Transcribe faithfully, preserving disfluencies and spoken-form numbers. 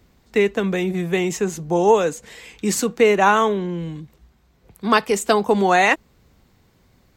ter também vivências boas e superar um, uma questão como essa.